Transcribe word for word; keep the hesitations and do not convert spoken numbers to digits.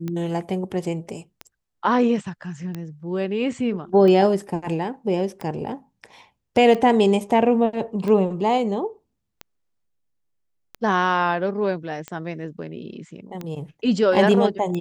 No la tengo presente. Ay, esa canción es buenísima. Voy a buscarla, voy a buscarla. Pero también está Rubén, Rubén Blades, ¿no? Claro, Rubén Blades también es buenísimo. También. Y Joey Andy Arroyo.